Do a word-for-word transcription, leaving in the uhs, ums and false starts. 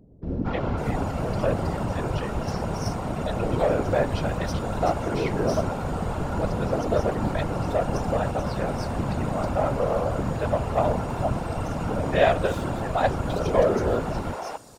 Im treibt den Sinn Jamesons. Ein neuer Weltschein ist nachgeschlossen. Was besonders bei den Menschen sagt, es war einfach sehr zu Klimaanlage, dennoch kaum. Werden die meisten Tutorials